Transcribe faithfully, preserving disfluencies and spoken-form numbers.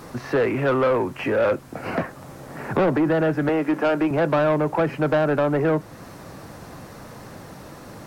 Say hello, Chuck. Well, be that as it may, a good time being had by all, no question about it, on the hill.